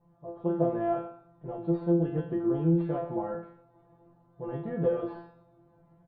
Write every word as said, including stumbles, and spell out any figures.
I'll click on that, and I'll just simply hit the green check mark. When I do this,